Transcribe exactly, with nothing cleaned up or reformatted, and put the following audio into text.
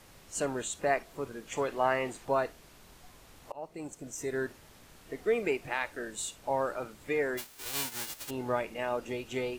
some respect for the Detroit Lions, but all things considered, the Green Bay Packers are a very dangerous team right now, J J.